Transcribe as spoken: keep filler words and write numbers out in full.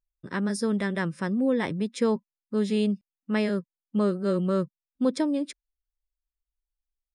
Amazon đang đàm phán mua lại Metro, Virgin, Mayer, em giê em, một trong những